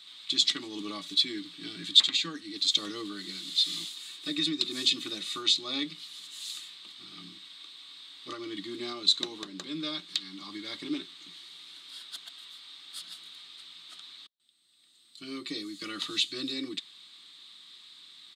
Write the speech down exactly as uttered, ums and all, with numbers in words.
just trim a little bit off the tube. Uh, if it's too short, you get to start over again. So that gives me the dimension for that first leg. Um, what I'm going to do now is go over and bend that, and I'll be back in a minute. Okay, we've got our first bend in, which